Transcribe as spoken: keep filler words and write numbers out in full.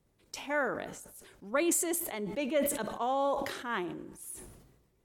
terrorists, racists, and bigots of all kinds.